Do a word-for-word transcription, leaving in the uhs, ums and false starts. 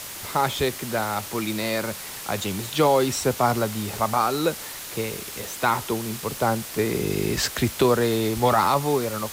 Pasek da Apollinaire a James Joyce, parla di Raval, che è stato un importante scrittore moravo, erano